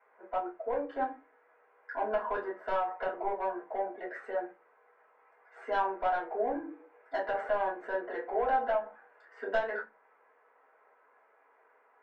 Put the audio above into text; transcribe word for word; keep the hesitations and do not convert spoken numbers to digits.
в Бангкоке. Он находится в торговом комплексе Siam Paragon. Это в самом центре города. Сюда легко